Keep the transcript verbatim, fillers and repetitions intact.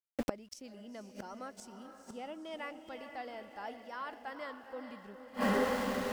ಪರೀಕ್ಷೆಲಿ ನಮ್ ಕಾಮಾಕ್ಷಿ ಎರಡನೇ ರ್ಯಾಂಕ್ ಪಡಿತಾಳೆ ಅಂತ ಯಾರ್ ತಾನೇ ಅನ್ಕೊಂಡಿದ್ರು.